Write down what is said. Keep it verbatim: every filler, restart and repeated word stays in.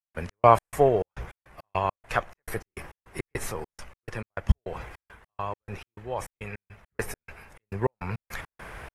There are four uh, captivity epistles written by Paul uh, when he was in prison in Rome.